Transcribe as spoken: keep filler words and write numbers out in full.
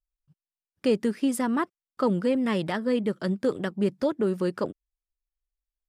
Kể từ khi ra mắt, cổng game này đã gây được ấn tượng đặc biệt tốt đối với cộng